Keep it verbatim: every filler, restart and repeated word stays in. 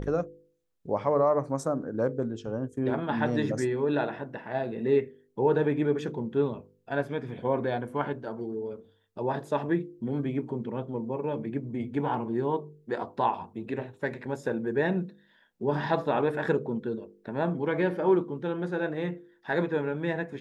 كده، واحاول اعرف مثلا العيب اللي شغالين يا فيه عم منين محدش مثلا. بيقول على حد حاجه ليه، هو ده بيجيب يا باشا كونتينر. انا سمعت في الحوار ده يعني، في واحد ابو ابو واحد صاحبي المهم بيجيب كونتينرات من بره، بيجيب بيجيب عربيات بيقطعها، بيجي راح فاكك مثلا البيبان وراح حاطط العربيه في اخر الكونتينر تمام، وراح جاي في اول الكونتينر مثلا ايه حاجه بتبقى مرميه هناك في